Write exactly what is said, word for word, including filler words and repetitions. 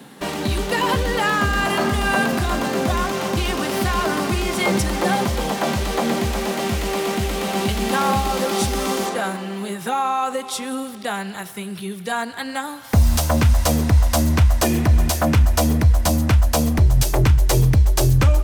You've done, I think you've done enough.